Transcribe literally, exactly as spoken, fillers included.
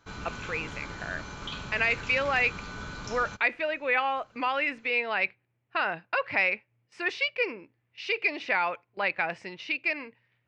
appraising her. And I feel like we're, I feel like we all, Molly is being like, huh, okay, so she can, she can shout like us and she can